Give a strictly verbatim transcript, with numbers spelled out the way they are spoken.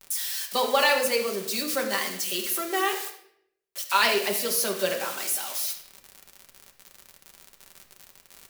But what I was able to do from that and take from that, I, I feel so good about myself.